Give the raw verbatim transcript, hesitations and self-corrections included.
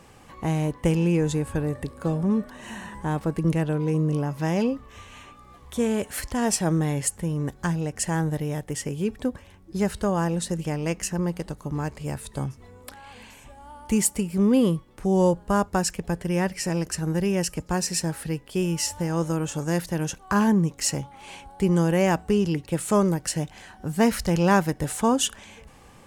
ε, τελείως διαφορετικό από την Καρολίνη Λαβέλ. Και φτάσαμε στην Αλεξάνδρεια της Αιγύπτου, γι' αυτό άλλωστε διαλέξαμε και το κομμάτι αυτό. Τη στιγμή που ο Πάπας και Πατριάρχης Αλεξανδρίας και Πάσης Αφρικής Θεόδωρος ο Δεύτερος άνοιξε την ωραία πύλη και φώναξε «Δε φτελάβετε φως»,